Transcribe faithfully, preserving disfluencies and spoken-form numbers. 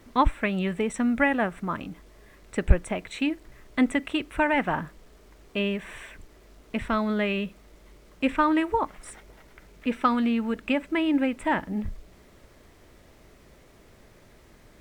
offering you this umbrella of mine to protect you and to keep forever. If, if only, if only what? If only you would give me in return